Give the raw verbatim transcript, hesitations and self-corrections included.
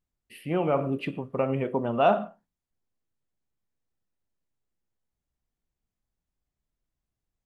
Filme, algo do tipo para me recomendar?